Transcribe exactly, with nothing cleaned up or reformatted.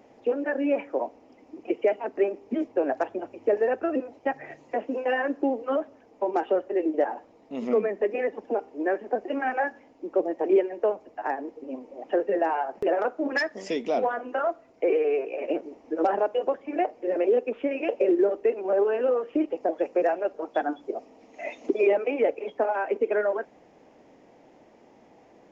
situación de riesgo que se haya preinscrito en la página oficial de la provincia, se asignarán turnos con mayor celeridad. Uh-huh. Comenzarían esos turnos a asignarse esta semana y comenzarían entonces a, a hacerse la, la vacuna sí, claro. cuando, eh, lo más rápido posible, en la medida que llegue el lote nuevo de dosis que estamos esperando toda esta nación. Y a medida que esta, este cronograma